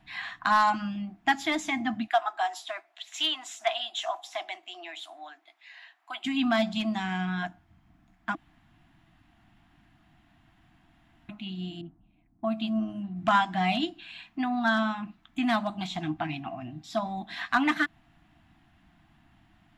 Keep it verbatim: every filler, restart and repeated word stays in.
Um, Tatsuya Sendo became a gangster since the age of seventeen years old. Could you imagine na uh, fourteen bagay nung uh, tinawag na siya ng Panginoon? So, ang naka